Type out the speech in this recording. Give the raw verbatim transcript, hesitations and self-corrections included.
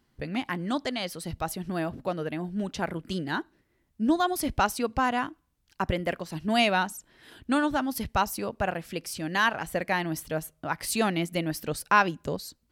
a no tener esos espacios nuevos cuando tenemos mucha rutina, no damos espacio para aprender cosas nuevas, no nos damos espacio para reflexionar acerca de nuestras acciones, de nuestros hábitos.